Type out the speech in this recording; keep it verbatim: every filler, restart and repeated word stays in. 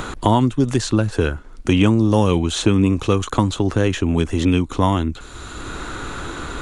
Armed with this letter, the young lawyer was soon in close consultation with his new client.